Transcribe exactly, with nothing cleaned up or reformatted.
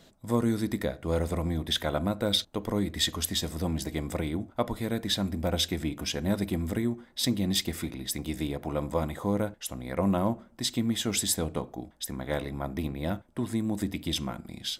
Βορειοδυτικά του αεροδρομίου της Καλαμάτας, το πρωί της εικοστής εβδόμης Δεκεμβρίου αποχαιρέτησαν την Παρασκευή εικοστή ενάτη Δεκεμβρίου συγγενείς και φίλοι στην κηδεία που λαμβάνει η χώρα στον Ιερό Ναό της Κοιμήσεως της Θεοτόκου, στη Μεγάλη Μαντίνια του Δήμου Δυτικής Μάνης.